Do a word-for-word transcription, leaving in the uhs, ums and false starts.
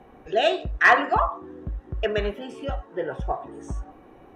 ley, algo en beneficio de los jóvenes.